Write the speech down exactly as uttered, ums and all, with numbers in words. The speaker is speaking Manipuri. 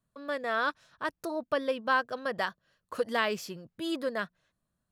ꯑꯃꯅ ꯑꯇꯣꯞꯄ ꯂꯩꯕꯥꯛ ꯑꯃꯗ ꯈꯨꯠꯂꯥꯏꯁꯤꯡ ꯄꯤꯗꯨꯅ